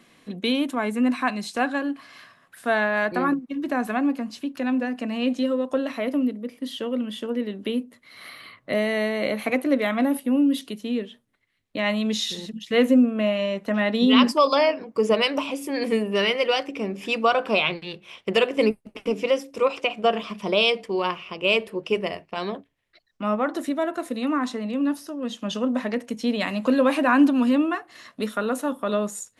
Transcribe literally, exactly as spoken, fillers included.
البيت وعايزين نلحق نشتغل. فطبعا امم. الجيل بتاع زمان ما كانش فيه الكلام ده، كان هادي، هو كل حياته من البيت للشغل، من الشغل للبيت. آه الحاجات اللي بيعملها في يوم مش كتير، يعني مش مش لازم آه تمارين. بالعكس والله، كنت زمان بحس ان زمان الوقت كان فيه بركة يعني، لدرجة ان كان في ناس تروح تحضر حفلات وحاجات وكده، فاهمة؟ ما هو برضه في بركة في اليوم عشان اليوم نفسه مش مشغول بحاجات كتير، يعني كل واحد عنده مهمة بيخلصها وخلاص.